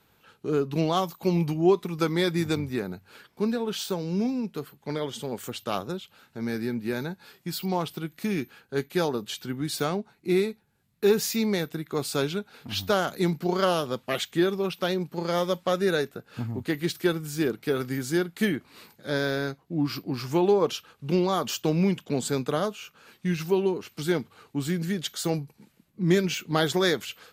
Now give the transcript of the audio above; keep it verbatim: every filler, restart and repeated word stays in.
de um lado como do outro, da média e da mediana. Quando elas são muito, quando elas são afastadas, a média e a mediana, isso mostra que aquela distribuição é assimétrica, ou seja, uhum. está empurrada para a esquerda ou está empurrada para a direita. Uhum. O que é que isto quer dizer? Quer dizer que uh, os, os valores de um lado estão muito concentrados e os valores, por exemplo, os indivíduos que são menos, mais leves